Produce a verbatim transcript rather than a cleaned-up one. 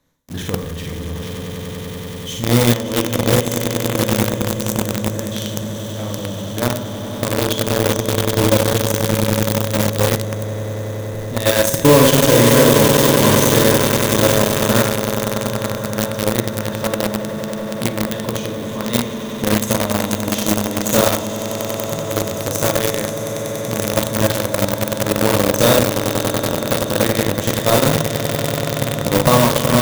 לשלוט את שלו. שמונה עברי פרץ, עשרים וחמש, ארבע נרגע, ארבע שתיים, פעולה פרץ, הסיפור הראשון שאני אצא לו, למעשה תחילת ההבחנה, מבחינה כללית, אחד האימוני כושר גופני, באמצע איזושהי ריצה, תפסה רגל, מתחילה שאתה ליפול בצד, הרגל תמשיך הלאה, ובפעם הראשונה